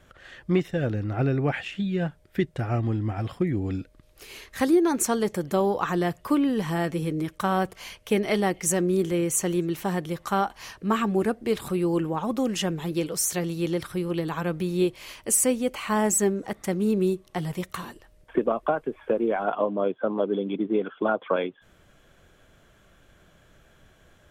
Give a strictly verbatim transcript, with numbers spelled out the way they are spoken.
مثالا على الوحشية في التعامل مع الخيول. خلينا نسلط الضوء على كل هذه النقاط. كان لك زميلي سليم الفهد لقاء مع مربي الخيول وعضو الجمعية الأسترالية للخيول العربية السيد حازم التميمي الذي قال: السباقات السريعة أو ما يسمى بالإنجليزية الفلات ريس